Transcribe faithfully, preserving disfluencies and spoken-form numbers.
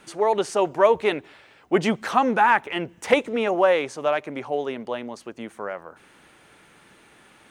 This world is so broken. Would you come back and take me away so that I can be holy and blameless with you forever?